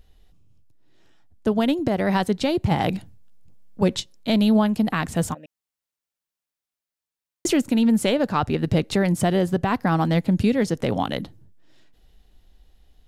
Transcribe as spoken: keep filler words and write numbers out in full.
The winning bidder has a JPEG, which anyone can access on the users can even save a copy of the picture and set it as the background on their computers if they wanted.